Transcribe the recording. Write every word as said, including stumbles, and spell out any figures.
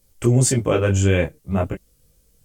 tu musím povedať, že napríklad